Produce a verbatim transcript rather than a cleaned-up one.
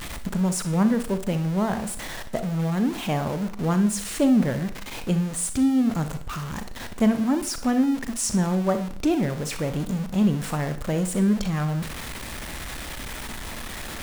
But the most wonderful thing was that when one held one's finger in the steam of the pot, then at once one could smell what dinner was ready in any fireplace in the town.